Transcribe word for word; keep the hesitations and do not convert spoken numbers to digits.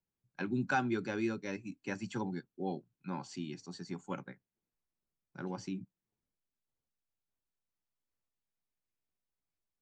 ¿Algún cambio que ha habido que, ha- que has dicho como que, wow, no, sí, esto sí ha sido fuerte? Algo así.